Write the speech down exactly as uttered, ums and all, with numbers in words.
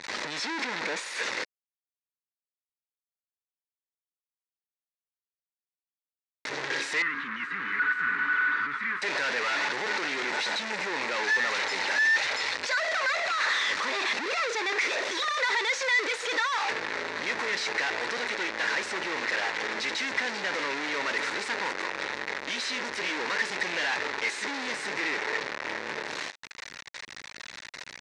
にじゅうびょうです。西暦にせんエックスねん、物流センターではロボットによるピッチング業務が行われていた。ちょっと待った、これ未来じゃなくて今の話なんですけど。入庫や出荷、お届けといった配送業務から受注管理などの運用までフルサポート。 イーシー 物流お任せくんなら エスビーエス グループ。